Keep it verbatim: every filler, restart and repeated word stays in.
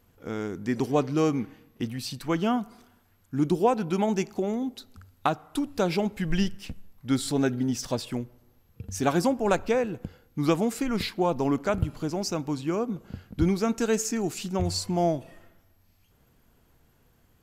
euh, des droits de l'homme et du citoyen, le droit de demander compte à tout agent public de son administration. C'est la raison pour laquelle nous avons fait le choix, dans le cadre du présent symposium, de nous intéresser au financement